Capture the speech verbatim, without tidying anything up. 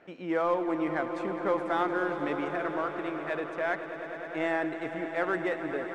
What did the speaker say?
C E O when you have two co-founders, maybe head of marketing, head of tech, and if you ever get into